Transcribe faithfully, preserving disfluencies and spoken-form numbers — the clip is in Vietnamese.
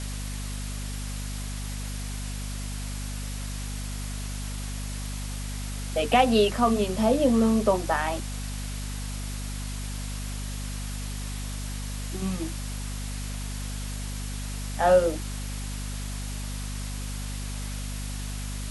Để cái gì không nhìn thấy nhưng luôn tồn tại. Ừ. Ừ.